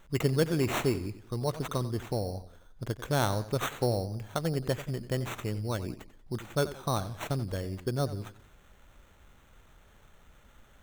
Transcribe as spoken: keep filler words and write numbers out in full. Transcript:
We can readily see, from what has gone before, that a cloud thus formed, having a definite density and weight, would float higher some days than others.